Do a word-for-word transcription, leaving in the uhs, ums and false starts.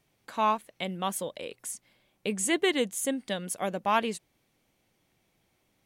cough, and muscle aches. Exhibited symptoms are the body's